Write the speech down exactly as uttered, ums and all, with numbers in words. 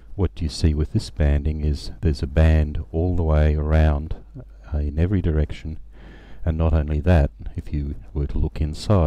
What you see with this banding is there's a band all the way around uh, in every direction, and not only that, if you were to look inside,